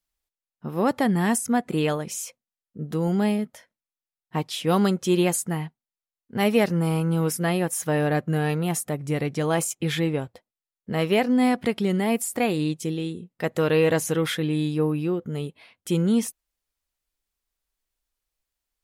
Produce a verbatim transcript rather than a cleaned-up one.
Вот она осмотрелась. Думает. О чем, интересно? Наверное, не узнает свое родное место, где родилась и живет. Наверное, проклинает строителей, которые разрушили ее уютный, тенистый,